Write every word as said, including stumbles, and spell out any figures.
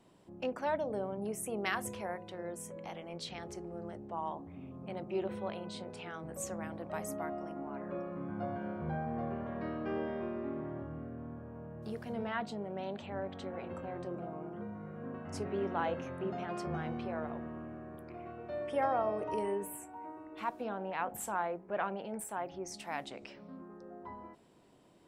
In Clair de Lune, you see masked characters at an enchanted moonlit ball in a beautiful ancient town that's surrounded by sparkling water. You can imagine the main character in Clair de Lune to be like the pantomime Pierrot. Pierrot is happy on the outside, but on the inside he's tragic.